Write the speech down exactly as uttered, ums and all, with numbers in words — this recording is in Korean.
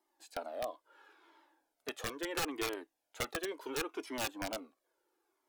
쓰잖아요. 근데 전쟁이라는 게 절대적인 군사력도 중요하지만은